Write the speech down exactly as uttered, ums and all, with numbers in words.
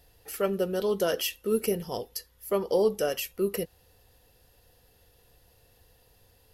From the Middle Dutch Buchenholt, from Old Dutch Buchen.